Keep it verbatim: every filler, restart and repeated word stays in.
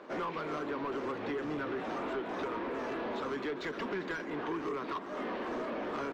Non, mais là, moi, je vois terminer avec ce, ça veut dire, c'est tout le temps, il pose de la trappe.